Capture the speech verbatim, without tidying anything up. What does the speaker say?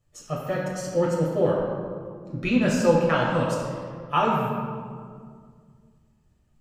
affect sports before. Being a SoCal host, I've